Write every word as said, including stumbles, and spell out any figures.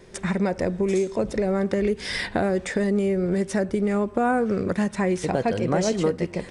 წარმატებული იყო წლევანდელი ჩვენი მეცადინეობა, რაც აისახა კიდევაც შედეგებს.